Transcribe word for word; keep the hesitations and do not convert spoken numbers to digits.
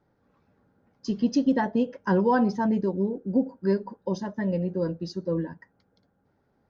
Txiki-txikitatik alboan izan ditugu guk geuk osatzen genituen pisu-taulak.